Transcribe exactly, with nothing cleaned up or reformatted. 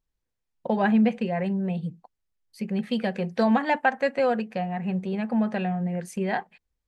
o vas a investigar en México. Significa que tomas la parte teórica en Argentina como tal en la universidad